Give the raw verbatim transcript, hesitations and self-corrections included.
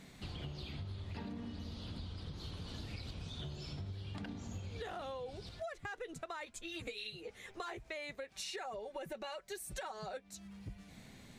No! What happened to my T V? My favorite show was about to start.